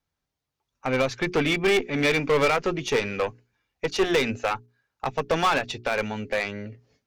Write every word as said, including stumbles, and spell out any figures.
Aveva scritto libri e mi ha rimproverato dicendo: «Eccellenza, ha fatto male accettare Montaigne».